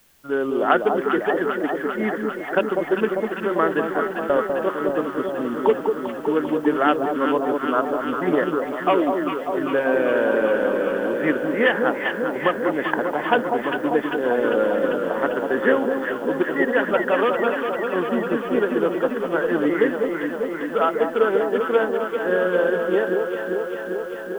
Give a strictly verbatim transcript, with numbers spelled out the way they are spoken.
عدم التكليف حتى مسلمش مسلم ما عندك تخلط المسلمين كل المدير العام للمنظمة العربية أو وزير السياحة وما بدناش حتى حل وما بدناش حتى تجاوز وبالتالي احنا قررنا نزيد تسكينة إلى القسمة إلى إثر إثر